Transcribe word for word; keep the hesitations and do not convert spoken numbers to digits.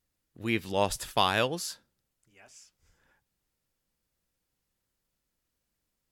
We've lost files. Yes.